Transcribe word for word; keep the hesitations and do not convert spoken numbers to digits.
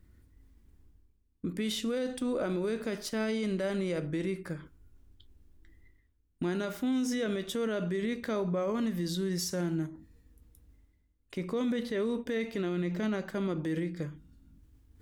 Mpishi wetu ameweka chai ndani ya birika. Mwanafunzi amechora birika ubaoni vizuri sana. Kikombe cheupe kinaonekana kama birika.